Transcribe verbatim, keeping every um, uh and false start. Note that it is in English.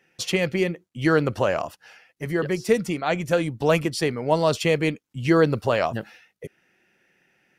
champion, you're in the playoff. If you're a yes. Big Ten team, I can tell you blanket statement, one loss champion, you're in the playoff. Yep.